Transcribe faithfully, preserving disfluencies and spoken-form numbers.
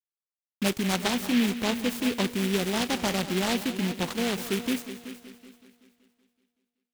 με την αβάσιμη υπόθεση ότι η Ελλάδα παραβιάζει την υποχρέωσή της